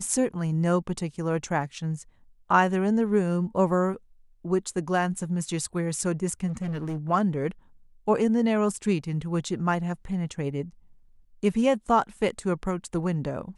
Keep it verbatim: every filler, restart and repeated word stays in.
certainly no particular attractions, either in the room over which the glance of Mister Squeers so discontentedly wandered, or in the narrow street into which it might have penetrated, if he had thought fit to approach the window.